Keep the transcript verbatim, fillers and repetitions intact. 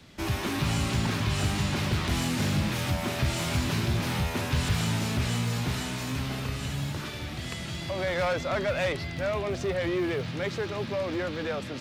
Okay guys, I got eight. Now I want to see how you do. Make sure to upload your videos to